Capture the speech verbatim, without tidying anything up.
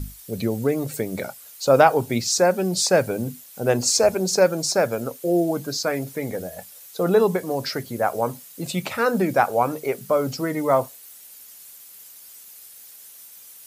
with your ring finger. So that would be seven, seven, and then seven, seven, seven, all with the same finger there. So a little bit more tricky, that one. If you can do that one, it bodes really well.